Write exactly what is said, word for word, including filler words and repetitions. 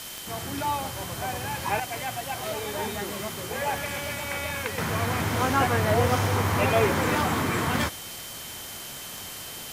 No, no, pero ya llegó.